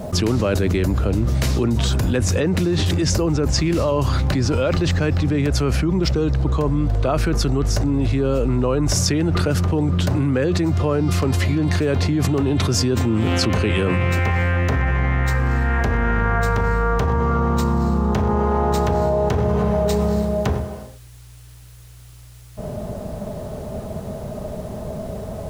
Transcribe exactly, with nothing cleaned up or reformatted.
weitergeben können. Und letztendlich ist unser Ziel auch, diese Örtlichkeit, die wir hier zur Verfügung gestellt bekommen, dafür zu nutzen, hier einen neuen Szene-Treffpunkt, einen Melting Point von vielen Kreativen und Interessierten zu kreieren.